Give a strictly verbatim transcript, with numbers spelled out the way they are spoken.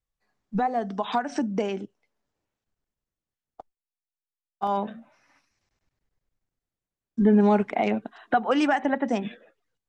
بلد بحرف الدال. اه. دنمارك، ايوه. طب قولي بقى ثلاثة تاني.